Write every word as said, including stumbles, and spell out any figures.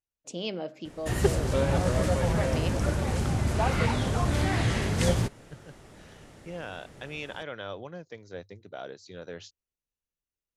team of people to support me. Yeah, I mean, I don't know. One of the things that I think about is, you know, there's